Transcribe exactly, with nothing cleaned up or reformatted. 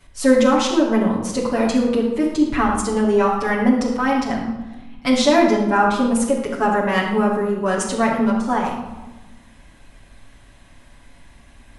Sir Joshua Reynolds declared he would give fifty pounds to know the author and meant to find him, and Sheridan vowed he must get the clever man, whoever he was, to write him a play.